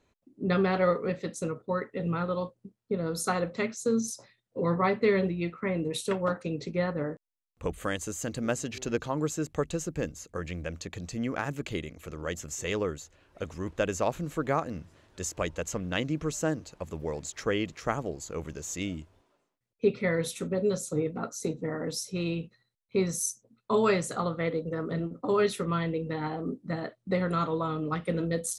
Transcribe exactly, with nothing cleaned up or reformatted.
no matter if it's in a port in my little, you know, side of Texas or right there in the Ukraine, they're still working together. Pope Francis sent a message to the Congress's participants, urging them to continue advocating for the rights of sailors, a group that is often forgotten, despite that some ninety percent of the world's trade travels over the sea. He cares tremendously about seafarers. He, he's always elevating them and always reminding them that they are not alone, like in the midst